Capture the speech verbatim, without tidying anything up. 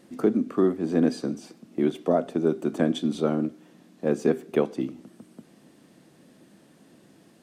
He couldn't prove his innocence. He was brought to the detention zone as if guilty.